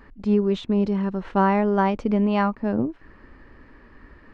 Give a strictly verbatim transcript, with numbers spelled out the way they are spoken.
Do you wish me to have a fire lighted in the alcove?